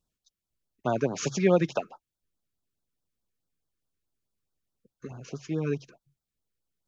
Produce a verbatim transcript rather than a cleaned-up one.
まあでも卒業はできたんだ。卒業はできた。